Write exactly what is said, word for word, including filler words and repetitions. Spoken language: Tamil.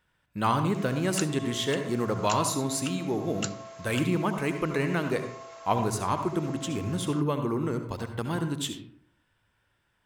நானே தனியா செஞ்ச டிஷ்ஷ என்னோட பாஸும் சிஇஓவும் தைரியமா ட்ரை பண்றேன்னாங்க. அவங்க சாப்பிட்டு முடிச்சு என்ன சொல்லுவாங்களோன்னு பதட்டமா இருந்துச்சு.